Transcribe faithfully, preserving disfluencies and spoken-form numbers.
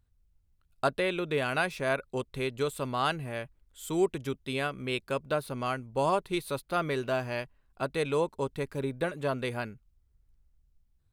ਅਤੇ ਲੁਧਿਆਣਾ ਸ਼ਹਿਰ ਉੱਥੇ ਜੋ ਸਮਾਨ ਹੈ ਸੂਟ ਜੁੱਤੀਆਂ ਮੇਕਅਪ ਦਾ ਸਮਾਨ ਬਹੁਤ ਹੀ ਸਸਤਾ ਮਿਲਦਾ ਹੈ ਅਤੇ ਲੋਕ ਉੱਥੇ ਖਰੀਦਣ ਜਾਂਦੇ ਹਨ।